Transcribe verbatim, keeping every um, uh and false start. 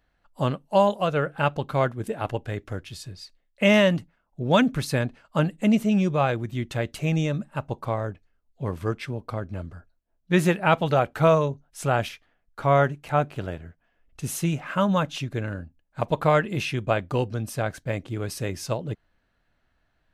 on all other Apple Card with Apple Pay purchases, and one percent on anything you buy with your titanium Apple Card or virtual card number. Visit apple.co slash card calculator to see how much you can earn. Apple Card issued by Goldman Sachs Bank U S A, Salt Lake.